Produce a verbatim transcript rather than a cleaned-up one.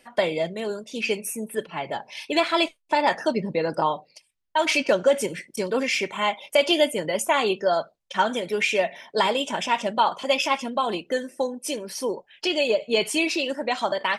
本人没有用替身亲自拍的，因为哈利法塔特别特别的高，当时整个景景都是实拍，在这个景的下一个场景就是来了一场沙尘暴，他在沙尘暴里跟风竞速，这个也也其实是一个特别好的打